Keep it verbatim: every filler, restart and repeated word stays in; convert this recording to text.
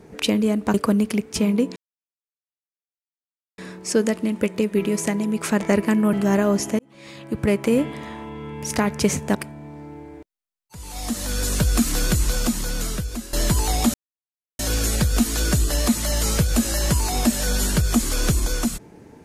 చేయండి అండ్ పక్కనే క్లిక్ చేయండి సో దట్ నేను పెట్టే వీడియోస్ అన్నీ మీకు ఫర్దర్గా నోట్ ద్వారా వస్తాయి. ఇప్పుడైతే స్టార్ట్ చేద్దాం.